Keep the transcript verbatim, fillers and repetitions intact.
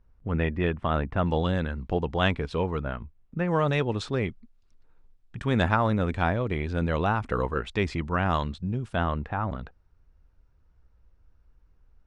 When they did finally tumble in and pull the blankets over them, they were unable to sleep. Between the howling of the coyotes and their laughter over Stacy Brown's newfound talent,